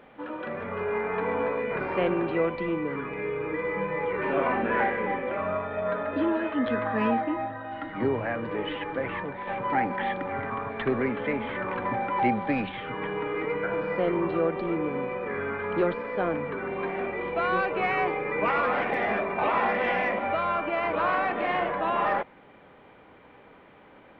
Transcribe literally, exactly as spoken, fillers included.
Send your demons. You know, I think you're crazy. You have the special strength to resist the beast. Send your demon, your son. Vargas! Vargas! Vargas! Vargas! Vargas!